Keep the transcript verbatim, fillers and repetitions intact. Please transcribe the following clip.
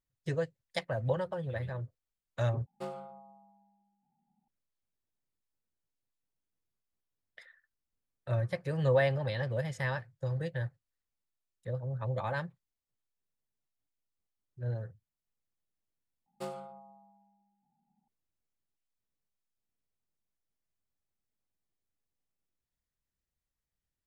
chưa có chắc là bố nó có như vậy không. Ờ, ờ, chắc kiểu người quen của mẹ nó gửi hay sao á, tôi không biết nữa, kiểu không không rõ lắm. Nên là,